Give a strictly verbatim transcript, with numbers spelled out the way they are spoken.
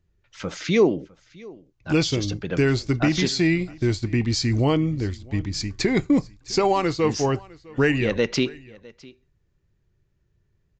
for fuel. For fuel. That's Listen, just a bit of, there's the B B C, just, there's the B B C One, there's the B B C Two, so on and so forth. Radio. Yeah, they're t-